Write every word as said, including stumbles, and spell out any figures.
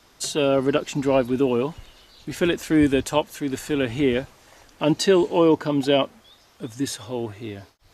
It's a reduction drive with oil. We fill it through the top, through the filler here, until oil comes out of this hole here.